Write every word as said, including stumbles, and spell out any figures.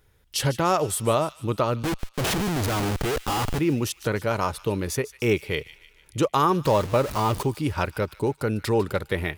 چھٹا عصبہ متعدد بشری نظاموں کے آخری مشترکہ راستوں میں سے ایک ہے جو عام طور پر آنکھوں کی حرکت کو کنٹرول کرتے ہیں۔